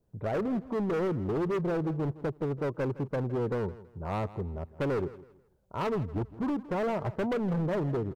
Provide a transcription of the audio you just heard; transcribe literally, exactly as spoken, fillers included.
Driving స్కూల్లో lady driving ఇన్స్ట్రక్టర్తో కలిసి పనిచేయడం నాకు నచ్చలేదు. ఆమె ఎప్పుడూ చాలా అసంబంధంగా ఉండేది.